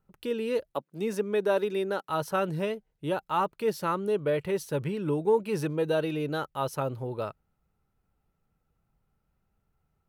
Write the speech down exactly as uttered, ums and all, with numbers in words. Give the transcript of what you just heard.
आपके लिए अपनी ज़िम्मेदारी लेना आसान है या आपके सामने बैठे सभी लोगों की ज़िम्मेदारी लेना आसान होगा?